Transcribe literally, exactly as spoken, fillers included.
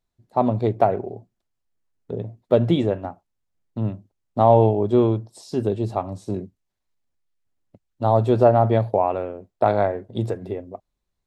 他们可以带我，对，本地人呐、嗯，然后我就试着去尝试，然后就在那边滑了大概一整天吧。